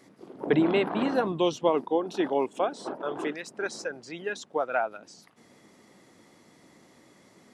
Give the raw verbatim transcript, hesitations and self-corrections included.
Primer pis amb dos balcons i golfes, amb finestres senzilles quadrades.